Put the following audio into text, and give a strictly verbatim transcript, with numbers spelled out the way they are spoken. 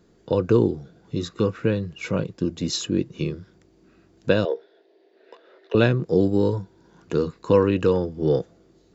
Although his girlfriend tried to dissuade him, Bell climbed over the corridor wall